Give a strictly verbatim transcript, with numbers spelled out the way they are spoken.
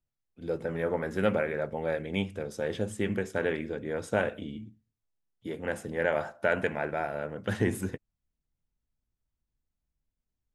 lo terminó convenciendo para que la ponga de ministra. O sea, ella siempre sale victoriosa y, y es una señora bastante malvada, me parece.